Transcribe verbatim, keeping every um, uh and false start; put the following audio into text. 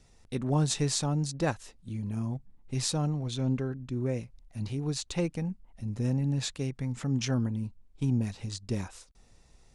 It was his son's death, you know. His son was under Douai, and he was taken, and then in escaping from Germany he met his death.